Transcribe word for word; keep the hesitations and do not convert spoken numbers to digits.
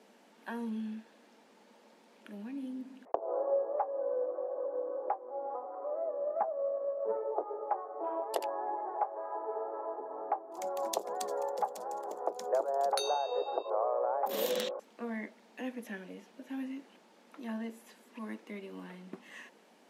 Um, good morning. Or whatever time it is. What time is it? Y'all, it's four thirty-one.